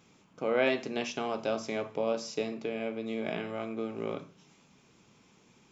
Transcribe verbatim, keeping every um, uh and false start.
Korea International Hotel Singapore Sian Tuan Avenue and Rangoon Road